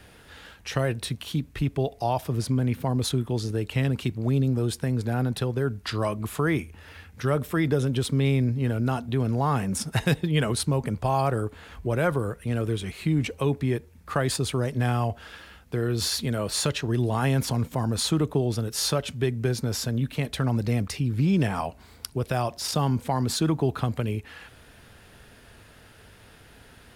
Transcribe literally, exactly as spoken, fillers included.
try to keep people off of as many pharmaceuticals as they can and keep weaning those things down until they're drug-free. Drug-free doesn't just mean, you know, not doing lines, you know, smoking pot or whatever. You know, there's a huge opiate crisis right now. There's, you know, such a reliance on pharmaceuticals, and it's such big business, and you can't turn on the damn T V now without some pharmaceutical company